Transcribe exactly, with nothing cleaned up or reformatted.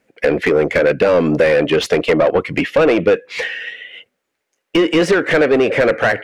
and feeling kind of dumb than just thinking about what could be funny. But is, is there kind of any kind of practice